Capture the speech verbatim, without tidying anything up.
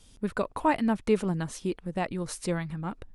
We've got quite enough devil in us yet without your stirring him up.